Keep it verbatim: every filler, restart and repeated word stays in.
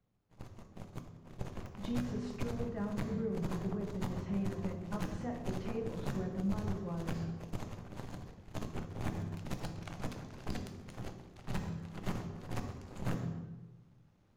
Jesus strolled down the room with the whip in his hand and upset the tables where the money was.